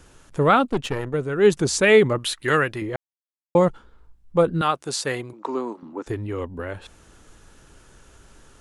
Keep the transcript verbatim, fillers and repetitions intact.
Throughout the chamber there is the same obscurity, but not the same gloom within your breast.